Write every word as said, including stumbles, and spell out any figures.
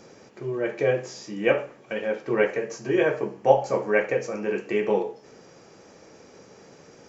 Two rackets, yup, I have two rackets. Do you have a box of rackets under the table?